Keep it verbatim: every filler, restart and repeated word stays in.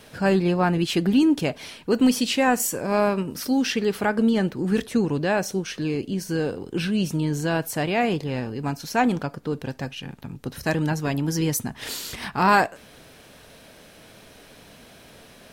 Михаиле Ивановиче Глинке. Вот мы сейчас э, слушали фрагмент, увертюру, да, слушали из «Жизни за царя» или Иван Сусанин, как эта опера также там, под вторым названием известна. А